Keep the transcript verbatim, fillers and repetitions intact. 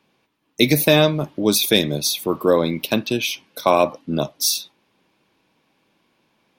Igutham was famous for growing Kentish cob nuts.